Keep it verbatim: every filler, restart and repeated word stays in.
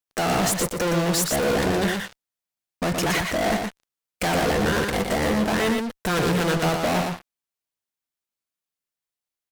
taasti tunnustellen voit lähteä kävelemään eteenpäin. Tämä on ihana tapa